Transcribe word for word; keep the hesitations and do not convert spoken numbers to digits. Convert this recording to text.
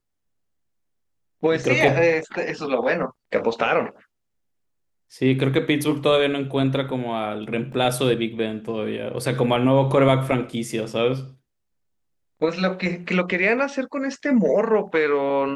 Y Pues sí, creo que este, eso es lo bueno, que apostaron. sí, creo que Pittsburgh todavía no encuentra como al reemplazo de Big Ben todavía. O sea, como al nuevo quarterback franquicia, ¿sabes? Pues lo que, que lo querían hacer con este morro, pero